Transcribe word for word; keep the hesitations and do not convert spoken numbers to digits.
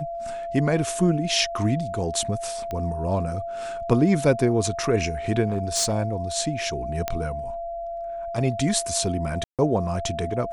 He made a foolish, greedy goldsmith, one Morano, believe that there was a treasure hidden in the sand on the seashore near Palermo, and induced the silly man to go one night to dig it up.